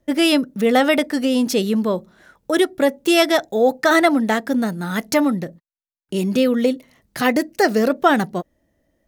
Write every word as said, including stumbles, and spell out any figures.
നടുകയും വിളവെടുക്കുകയും ചെയ്യുമ്പോ ഒരു പ്രത്യേക ഓക്കാനമുണ്ടാക്കുന്ന നാറ്റമുണ്ട്. എന്റെ ഉള്ളിൽ കടുത്ത വെറുപ്പാണപ്പൊ.